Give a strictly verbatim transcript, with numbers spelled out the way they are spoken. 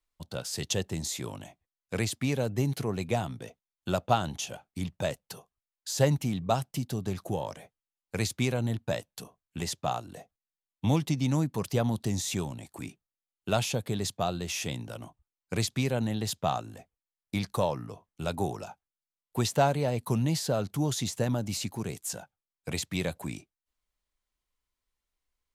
Nota se c'è tensione. Respira dentro le gambe, la pancia, il petto. Senti il battito del cuore. Respira nel petto, le spalle. Molti di noi portiamo tensione qui. Lascia che le spalle scendano. Respira nelle spalle, il collo, la gola. Quest'area è connessa al tuo sistema di sicurezza. Respira qui.